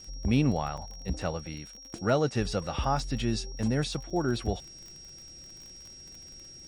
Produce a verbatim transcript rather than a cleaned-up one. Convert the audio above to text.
Meanwhile, in Tel Aviv, relatives of the hostages and their supporters will